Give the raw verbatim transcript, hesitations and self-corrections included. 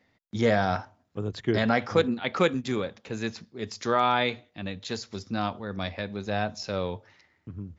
Yeah. Well, that's good. And I couldn't I couldn't do it because it's it's dry and it just was not where my head was at. So mm-hmm.